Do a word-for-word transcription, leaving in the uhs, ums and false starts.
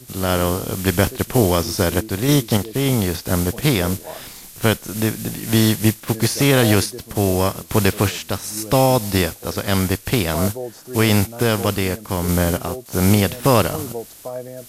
lära bli bättre på, alltså så här, retoriken kring just M V P. För att det, vi, vi fokuserar just på, på det första stadiet, alltså M V P, och inte vad det kommer att medföra.